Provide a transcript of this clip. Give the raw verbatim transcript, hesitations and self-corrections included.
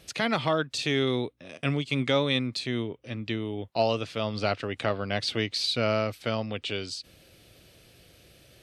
It's kind of hard to, and we can go into and do all of the films after we cover next week's uh, film, which is